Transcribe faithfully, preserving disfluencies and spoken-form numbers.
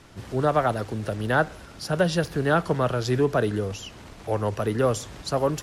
Una vegada contaminat, s'ha de gestionar com a residu perillós, o no perillós, segons